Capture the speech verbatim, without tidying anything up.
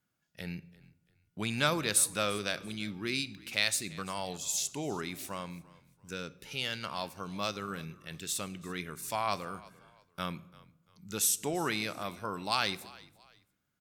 And we notice, though, that when you read Cassie Bernall's story from the pen of her mother and, and to some degree her father, um, the story of her life